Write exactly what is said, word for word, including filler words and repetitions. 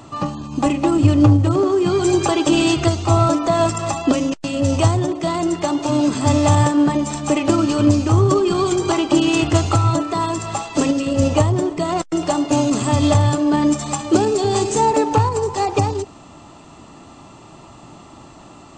Berduyun-duyun pergi ke kota, meninggalkan kampung halaman. Berduyun-duyun pergi ke kota, meninggalkan kampung halaman. Mengejar bangka dan